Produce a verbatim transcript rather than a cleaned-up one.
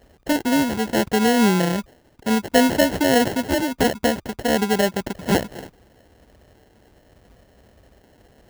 Don't lose this afternoon, you know, and it's been so slow she couldn't get best to try to get over to the house.